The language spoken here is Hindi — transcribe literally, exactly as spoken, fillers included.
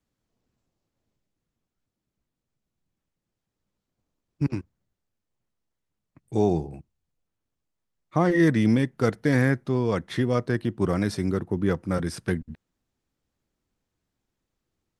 हम्म। ओ। हाँ, ये रीमेक करते हैं तो अच्छी बात है कि पुराने सिंगर को भी अपना रिस्पेक्ट